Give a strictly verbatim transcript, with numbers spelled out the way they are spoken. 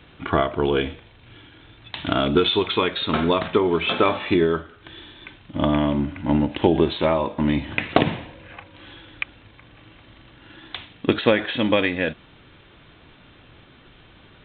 properly. Uh, this looks like some leftover stuff here. Um, I'm going to pull this out. Let me. Looks like somebody had